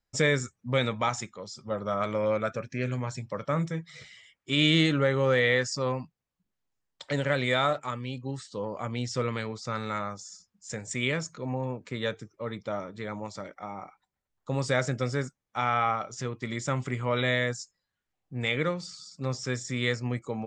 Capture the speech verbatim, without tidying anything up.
Entonces, bueno, básicos, ¿verdad? Lo- la tortilla es lo más importante. Y luego de eso, en realidad, a mi gusto, a mí solo me gustan las sencillas, como que ya te- ahorita llegamos a, a cómo se hace. Entonces, ah, se utilizan frijoles negros. No sé si es muy común.